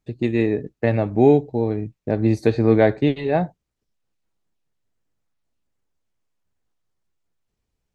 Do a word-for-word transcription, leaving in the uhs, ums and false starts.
aqui de Pernambuco, já visitou esse lugar aqui já?